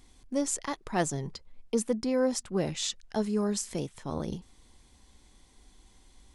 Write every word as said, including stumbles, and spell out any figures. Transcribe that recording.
This at present is the dearest wish of yours faithfully.